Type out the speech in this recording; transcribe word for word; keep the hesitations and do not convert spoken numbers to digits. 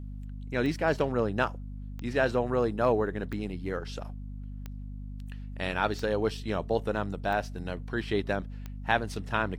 You know, these guys don't really know. These guys don't really know where they're going to be in a year or so. And obviously I wish, you know, both of them the best, and I appreciate them having some time to